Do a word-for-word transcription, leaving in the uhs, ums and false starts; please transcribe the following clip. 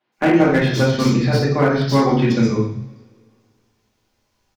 Hainbat gaixotasun izateko arriskua gutxitzen du.